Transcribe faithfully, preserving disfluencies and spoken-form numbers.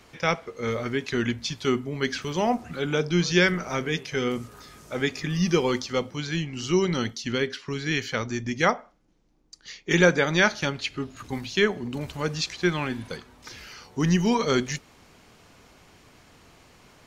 étape euh, avec euh, les petites bombes explosantes, la deuxième avec, euh, avec l'hydre qui va poser une zone qui va exploser et faire des dégâts, et la dernière qui est un petit peu plus compliquée, dont on va discuter dans les détails. Au niveau euh, du